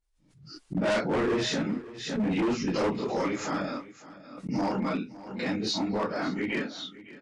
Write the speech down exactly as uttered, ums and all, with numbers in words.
Backwardation when used without the qualifier normal can be somewhat ambiguous.